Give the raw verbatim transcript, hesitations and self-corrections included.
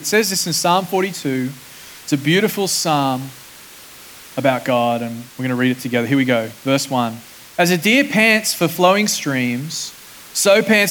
It says this in Psalm forty-two. It's a beautiful psalm about God, and we're going to read it together. Here we go. Verse one. As a deer pants for flowing streams, so pants